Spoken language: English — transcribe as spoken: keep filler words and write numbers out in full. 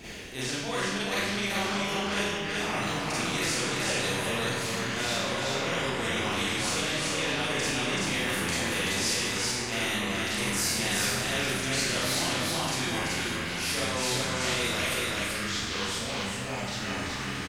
It's important to like me how we don't get to get so excited for whatever way you want to use it. Get another to another tier for two days. And it's as as a do stuff want to want to show a like like